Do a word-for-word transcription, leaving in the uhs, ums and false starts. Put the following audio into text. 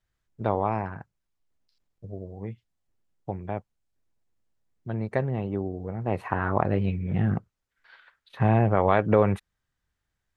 แบบว่าโอ้โหผมแบบวันนี้ก็เหนื่อยอยู่ตั้งแต่เช้าอะไรอย่างเงี้ยใช่แบบว่าโดน